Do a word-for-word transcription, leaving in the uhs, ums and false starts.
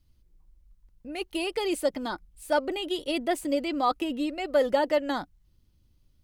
में केह् करी सकनां? सभनें गी एह् दस्सने दे मौके गी में बलगा करनां।